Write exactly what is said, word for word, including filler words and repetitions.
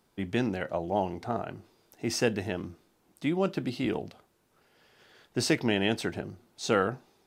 He'd been there a long time. He said to him, "Do you want to be healed?" The sick man answered him, "Sir,